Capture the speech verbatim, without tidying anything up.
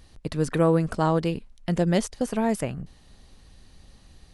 It was growing cloudy, and the mist was rising.